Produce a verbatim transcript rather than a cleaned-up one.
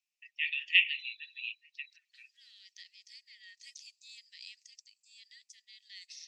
Chắc là tháng là gì bên Mỹ là chắc thấp. Đúng rồi, tại vì tháng này là tháng thiên nhiên mà em tháng tự nhiên á, cho nên là